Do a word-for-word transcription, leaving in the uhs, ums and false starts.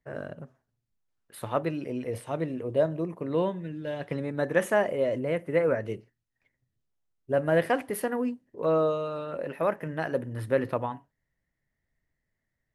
آه، صحابي ال- ال- صحابي القدام دول كلهم اللي كانوا من مدرسة آه، اللي هي ابتدائي واعدادي. لما دخلت ثانوي آه، الحوار كان نقلة بالنسبة لي طبعا.